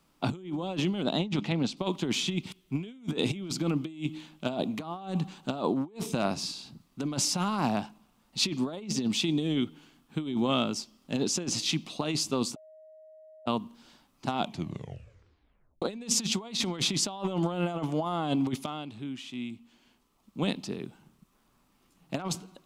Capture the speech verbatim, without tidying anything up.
who he was. You remember the angel came and spoke to her. She knew that he was going to be uh, God uh, with us, the Messiah. She'd raised him. She knew who he was. And it says she placed those things held tight to them. In this situation where she saw them running out of wine, we find who she went to. And I was